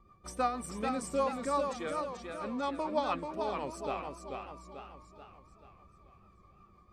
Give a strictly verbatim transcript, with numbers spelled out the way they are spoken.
Pakistan's Minister of Culture and number one porno star.